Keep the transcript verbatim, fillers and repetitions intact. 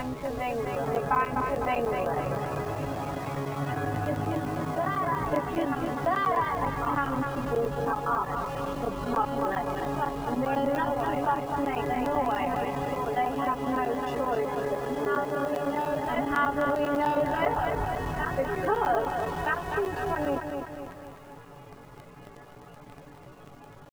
Because back in twenty